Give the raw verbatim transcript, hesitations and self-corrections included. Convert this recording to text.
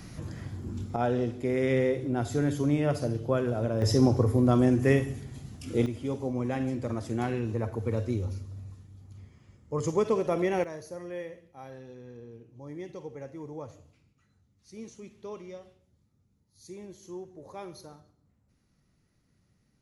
al que Naciones Unidas, al cual agradecemos profundamente, eligió como el Año Internacional de las Cooperativas. Por supuesto que también agradecerle al Movimiento Cooperativo Uruguayo. Sin su historia, sin su pujanza,